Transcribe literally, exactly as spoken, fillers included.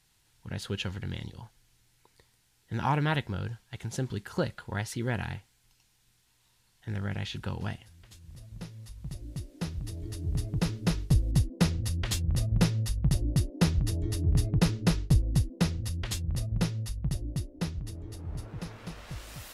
when I switch over to manual. In the automatic mode, I can simply click where I see red eye, and the red eye should go away.